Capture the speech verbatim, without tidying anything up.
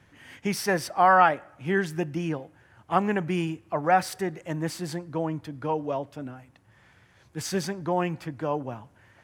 He says, all right, here's the deal. I'm going to be arrested, and this isn't going to go well tonight. This isn't going to go well.